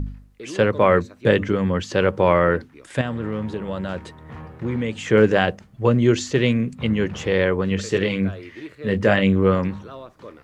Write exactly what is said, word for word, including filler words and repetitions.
set up our bedroom or set up our family rooms and whatnot, we make sure that when you're sitting in your chair, when you're sitting in a dining room,